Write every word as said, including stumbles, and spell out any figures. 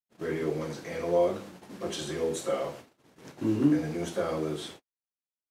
radio one's analog, which is the old style, mm-hmm. and the new style is